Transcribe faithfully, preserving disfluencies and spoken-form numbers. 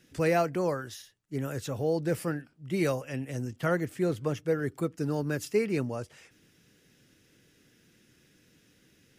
play outdoors. You know, it's a whole different deal, and, and the Target Field's much better equipped than Old Met Stadium was.